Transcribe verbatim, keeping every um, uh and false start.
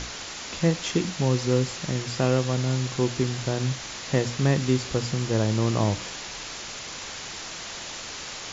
Catchick Moses and Saravanan Gopinathan has met this person that I know of.